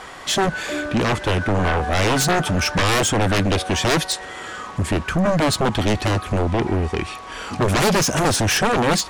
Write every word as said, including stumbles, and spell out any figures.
die auf der Donau reisen, zum Spaß oder wegen des Geschäfts. Und wir tun das mit Rita Knobel-Ulrich. Und weil das alles so schön ist,